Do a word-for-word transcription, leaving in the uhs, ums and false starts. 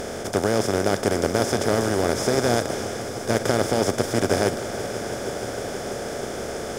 the rails and they're not getting the message, however you want to say that. That kind of falls at the feet of the head